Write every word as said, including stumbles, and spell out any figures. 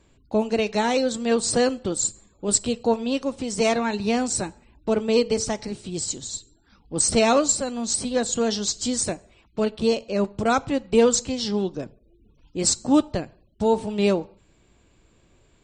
Congregai os meus santos, os que comigo fizeram aliança por meio de sacrifícios. Os céus anunciam a sua justiça, porque é o próprio Deus que julga. Escuta, povo meu,